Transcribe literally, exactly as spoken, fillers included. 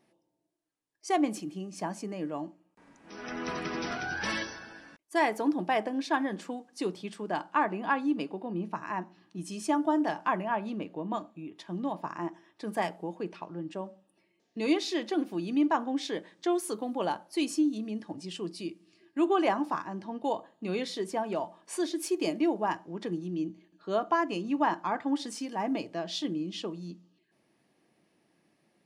下面请听详细内容。在总统拜登上任初就提出的二零二一美国公民法案以及相关的二零二一美国梦与承诺法案正在国会讨论中。纽约市政府移民办公室周四公布了最新移民统计数据，如果两法案通过，纽约市将有 四十七点六万无证移民和 八点一万儿童时期来美的市民受益。